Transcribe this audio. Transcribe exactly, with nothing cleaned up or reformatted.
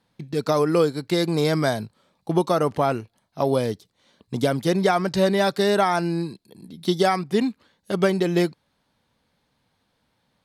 de ka loy ke ke ni men ku bu karo pal awe ni jam chen jam ten ya ke ran ki jam tin e ben de le